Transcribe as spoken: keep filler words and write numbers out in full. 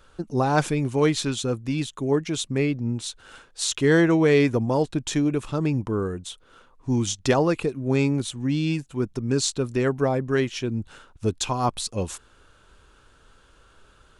Laughing voices of these gorgeous maidens scared away the multitude of hummingbirds, whose delicate wings wreathed with the mist of their vibration the tops of